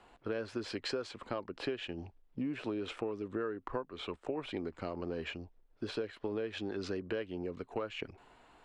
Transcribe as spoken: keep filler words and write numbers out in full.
But as this excessive competition usually is for the very purpose of forcing the combination, this explanation is a begging of the question.